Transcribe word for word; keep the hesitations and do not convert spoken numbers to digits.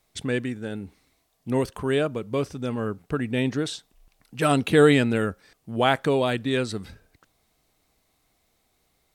maybe than North Korea, but both of them are pretty dangerous. John Kerry and their wacko ideas of